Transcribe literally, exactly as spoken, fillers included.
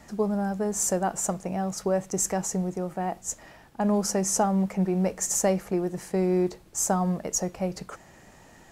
than others, so that's something else worth discussing with your vets. And also some can be mixed safely with the food, some it's okay to